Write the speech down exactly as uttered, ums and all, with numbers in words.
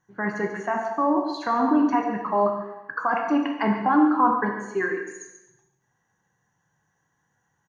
for a successful, strongly technical, eclectic, and fun conference series.